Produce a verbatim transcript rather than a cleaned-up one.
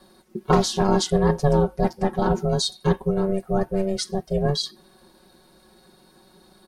Els relacionats en el plec de clàusules economicoadministratives